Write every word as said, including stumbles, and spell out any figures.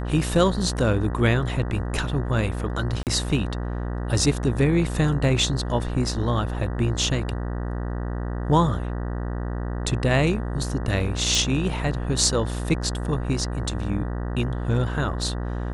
He felt as though the ground had been cut away from under his feet, as if the very foundations of his life had been shaken. Why? Today was the day she had herself fixed for his interview in her house,